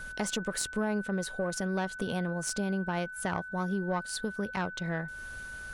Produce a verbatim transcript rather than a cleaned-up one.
Esterbrook sprang from his horse and left the animal standing by itself while he walked swiftly out to her.